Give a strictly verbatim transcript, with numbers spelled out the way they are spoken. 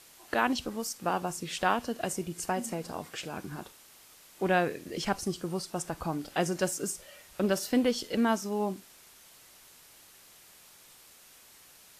gar nicht bewusst war, was sie startet, als sie die zwei Zelte aufgeschlagen hat. Oder ich habe es nicht gewusst, was da kommt. Also das ist, und das finde ich immer so,